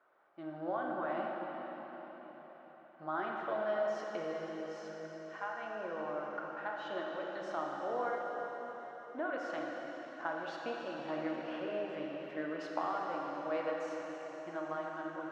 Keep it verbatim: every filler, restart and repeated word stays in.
In one way, mindfulness is having your compassionate witness on board, noticing how you're speaking, how you're behaving, if you're responding in a way that's in alignment with